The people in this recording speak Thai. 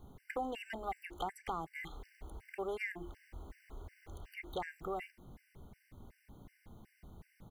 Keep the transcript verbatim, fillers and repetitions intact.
พรุ่งนี้เป็นวันหยุดราชการรู้หรือยังหยุดยาวด้วย